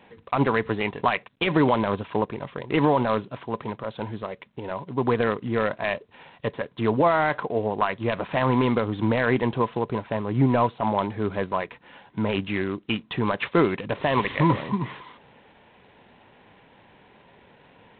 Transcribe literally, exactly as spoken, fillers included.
underrepresented. Like, everyone knows a Filipino friend. Everyone knows a Filipino person who's like, you know, whether you're at, it's at your work or like you have a family member who's married into a Filipino family, you know someone who has like made you eat too much food at a family gathering.